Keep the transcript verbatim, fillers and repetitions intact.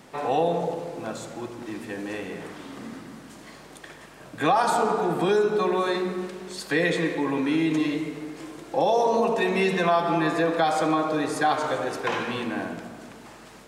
Om născut din femeie. Glasul cuvântului, sfeșnicul luminii, omul trimis de la Dumnezeu ca să mărturisească despre lumină.